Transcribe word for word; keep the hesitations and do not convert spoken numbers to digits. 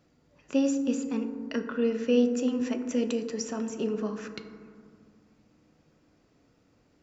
This is an aggravating factor due to sums involved.